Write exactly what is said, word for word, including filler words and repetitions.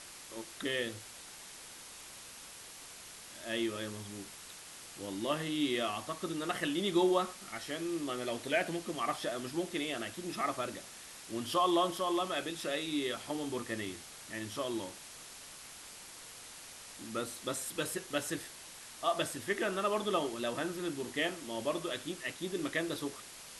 اوكي. ايوه ايوه مظبوط. والله اعتقد ان انا خليني جوه، عشان ما انا لو طلعت ممكن ما اعرفش، مش ممكن ايه، انا اكيد مش هعرف ارجع. وان شاء الله ان شاء الله ما اقابلش اي حمم بركانيه يعني ان شاء الله. بس بس بس بس الف... اه بس الفكره ان انا برضو لو لو هنزل البركان، ما هو برضو اكيد اكيد المكان ده سخن.